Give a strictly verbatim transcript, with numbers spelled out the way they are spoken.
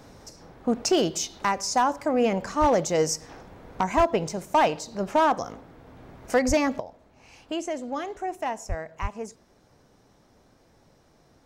who teach at South Korean colleges are helping to fight the problem. For example, he says one professor at his